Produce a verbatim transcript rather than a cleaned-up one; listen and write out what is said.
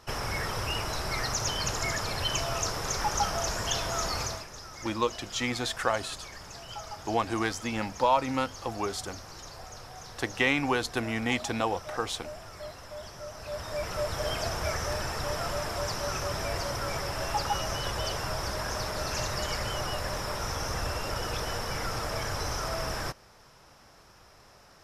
We look to Jesus Christ, the one who is the embodiment of wisdom. To gain wisdom, you need to know a person.